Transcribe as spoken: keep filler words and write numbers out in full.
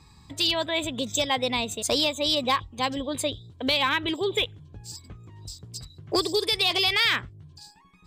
चाहिए हो तो ऐसे घिच चला देना ऐसे। सही है सही है, जा जा बिल्कुल सही। अबे हाँ बिल्कुल सही, कूद कूद के देख लेना।